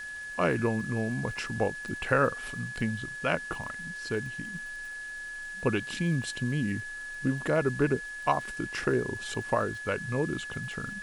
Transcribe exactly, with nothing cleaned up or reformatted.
"I don't know much about the tariff and things of that kind," said he, "but it seems to me we've got a bit off the trail so far as that note is concerned.